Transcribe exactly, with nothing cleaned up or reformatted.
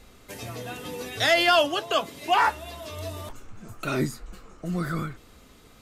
Hey, yo, what the fuck? Guys, oh my god.